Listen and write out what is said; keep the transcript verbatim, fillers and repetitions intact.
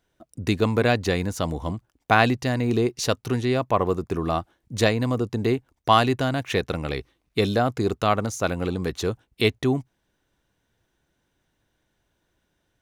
ദിഗംബര ജൈന സമൂഹം പാലിറ്റാനയിലെ ശത്രുഞ്ജയ പർവതത്തിലുള്ള ജൈനമതത്തിന്റെ പാലിതാന ക്ഷേത്രങ്ങളെ എല്ലാ തീർത്ഥാടന സ്ഥലങ്ങളിലും വെച്ച് ഏറ്റവും